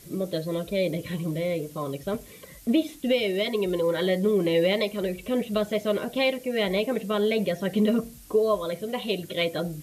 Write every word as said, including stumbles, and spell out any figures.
måtte sånn, ok, det kan jo det jeg er faen, liksom. Hvis du er uenig med noen, eller noen er uenig, kan du, kan du ikke bare si sånn, ok, dere er uenige, kan du ikke bare legge saken til å gå over, liksom. Det er helt greit at